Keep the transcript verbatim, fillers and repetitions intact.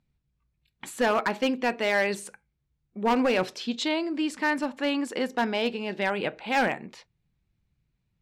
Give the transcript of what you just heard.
So I think that there is one way of teaching these kinds of things is by making it very apparent.